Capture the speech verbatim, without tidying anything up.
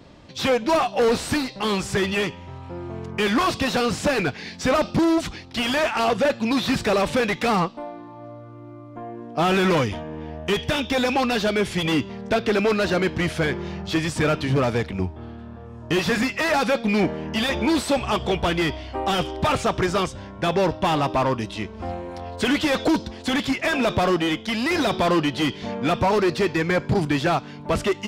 je dois aussi enseigner. Et lorsque j'enseigne, cela prouve qu'il est avec nous jusqu'à la fin du camp. Alléluia. Et tant que le monde n'a jamais fini, tant que le monde n'a jamais pris fin, Jésus sera toujours avec nous. Et Jésus est avec nous. Il est, nous sommes accompagnés par sa présence, d'abord par la parole de Dieu. Celui qui écoute, celui qui aime la parole de Dieu, qui lit la parole de Dieu, la parole de Dieu demeure prouve déjà, parce que